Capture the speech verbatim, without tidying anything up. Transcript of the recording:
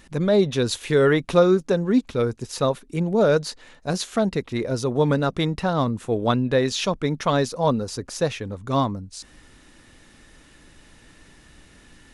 The Major's fury clothed and reclothed itself in words as frantically as a woman up in town for one day's shopping tries on a succession of garments.